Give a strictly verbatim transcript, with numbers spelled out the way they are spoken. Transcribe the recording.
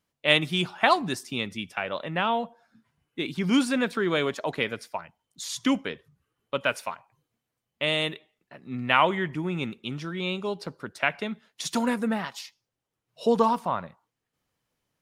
And he held this T N T title. And now he loses in a three-way, which, okay, that's fine. Stupid, but that's fine. And now you're doing an injury angle to protect him. Just don't have the match. Hold off on it.